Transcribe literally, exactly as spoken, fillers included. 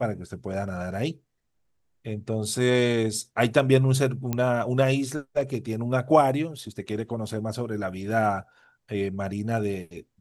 para que usted pueda nadar ahí. Entonces, hay también un, una, una isla que tiene un acuario, si usted quiere conocer más sobre la vida eh, marina de,